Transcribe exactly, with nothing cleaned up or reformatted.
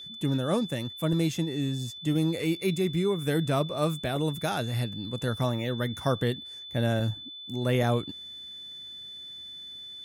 doing their own thing. Funimation is doing a, a debut of their dub of Battle of Gods. They had what they're calling a red carpet kind of layout